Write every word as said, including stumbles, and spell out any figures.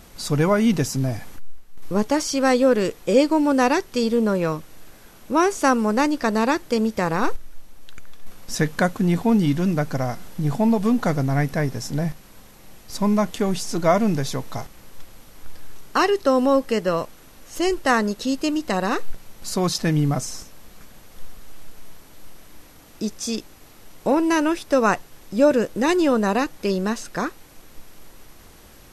それはいいですね。私は夜英語も習っているのよ。ワンさんも何か習ってみたら？せっかく日本にいるんだから日本の文化が習いたいですね。そんな教室があるんでしょうか？あると思うけど、センターに聞いてみたら？そうしてみます。いち、女の人は夜何を習っていますか？